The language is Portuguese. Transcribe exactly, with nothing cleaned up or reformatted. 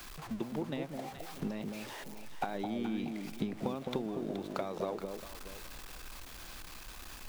do boneco, né? Aí, enquanto o casal